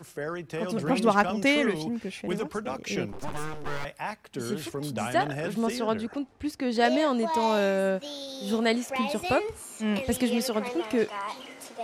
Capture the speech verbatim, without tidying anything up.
Quand, quand je dois raconter le film que je fais, c'est fou que tu dis ça. Je m'en suis rendu compte plus que jamais en étant euh, journaliste culture pop, mm. parce que je me suis rendu compte que